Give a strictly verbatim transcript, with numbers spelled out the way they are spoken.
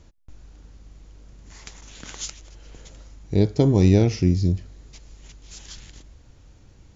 Это моя жизнь.